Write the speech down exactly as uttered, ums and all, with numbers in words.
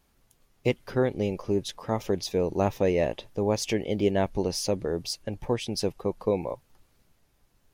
It currently includes Crawfordsville, Lafayette, the western Indianapolis suburbs, and portions of Kokomo.